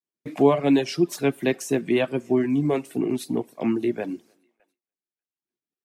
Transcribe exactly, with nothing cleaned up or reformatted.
Angeborene Schutzreflexe wäre wohl niemand von uns noch am Leben.